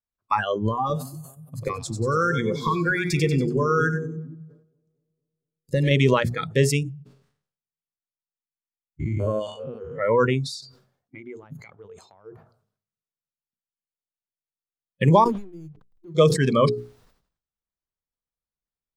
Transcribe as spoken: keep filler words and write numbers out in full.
by a love of God's word. You were hungry to get in the word. Then maybe life got busy. Uh, priorities. Maybe life got really hard. And while you go through the motion,